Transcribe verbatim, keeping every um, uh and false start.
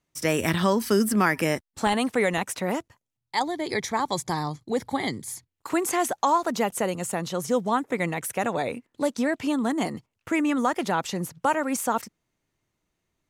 Day at Whole Foods Market. Planning for your next trip? Elevate your travel style with Quince. Quince has all the jet-setting essentials you'll want for your next getaway, like European linen, premium luggage options, buttery soft